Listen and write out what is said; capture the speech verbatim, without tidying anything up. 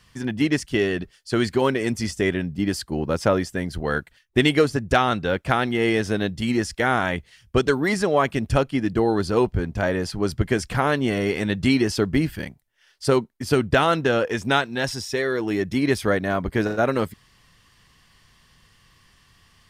He's an Adidas kid, so he's going to N C State, an Adidas school. That's how these things work. Then he goes to Donda. Kanye is an Adidas guy. But the reason why Kentucky, the door was open, Titus, was because Kanye and Adidas are beefing. So so Donda is not necessarily Adidas right now because I don't know if